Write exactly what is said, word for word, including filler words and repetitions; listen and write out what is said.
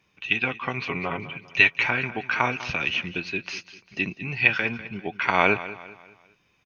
Jeder Konsonant, der kein Vokalzeichen besitzt, den inhärenten Vokal